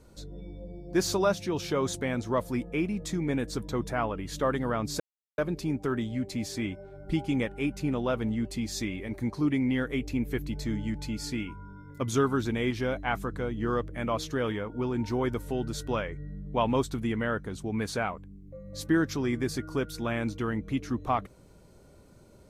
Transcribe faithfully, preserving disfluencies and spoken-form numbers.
This celestial show spans roughly eighty-two minutes of totality starting around seventeen thirty U T C, peaking at eighteen eleven U T C and concluding near eighteen fifty-two U T C. Observers in Asia, Africa, Europe, and Australia will enjoy the full display, while most of the Americas will miss out. Spiritually, this eclipse lands during Pitru Paksh